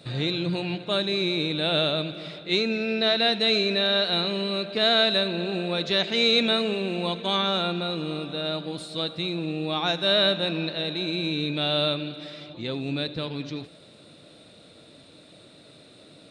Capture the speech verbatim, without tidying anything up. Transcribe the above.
مهلهم قليلا إن لدينا أنكالا وجحيما وطعاما ذا غصة وعذابا أليما يوم ترجف